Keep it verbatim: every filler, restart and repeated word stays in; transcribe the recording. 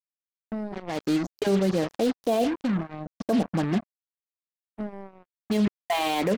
Ừm, và chị chưa bao giờ thấy chán khi mà có một mình á. Ừm, nhưng mà đối